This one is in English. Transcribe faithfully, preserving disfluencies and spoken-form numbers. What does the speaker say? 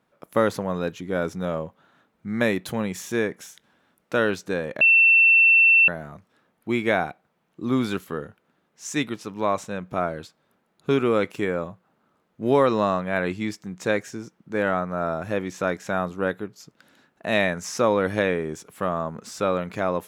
first, I want to let you guys know, May twenty-sixth, Thursday, round, we got Lucifer, Secrets of Lost Empires, Who Do I Kill, Warlung out of Houston, Texas. They're on uh, Heavy Psych Sounds Records. And Solar Haze from Southern California.